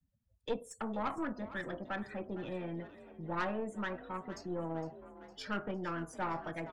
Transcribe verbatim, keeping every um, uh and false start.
it's a lot more different. Like if I'm typing in, why is my cockatiel chirping nonstop? Like I